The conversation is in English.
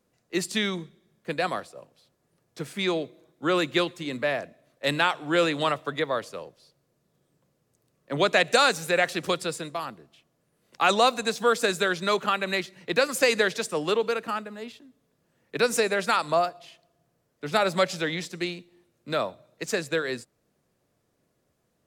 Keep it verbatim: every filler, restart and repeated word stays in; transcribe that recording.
is to condemn ourselves, to feel really guilty and bad, and not really want to forgive ourselves. And what that does is it actually puts us in bondage. I love that this verse says there's no condemnation. It doesn't say there's just a little bit of condemnation. It doesn't say there's not much. There's not as much as there used to be. No, it says there is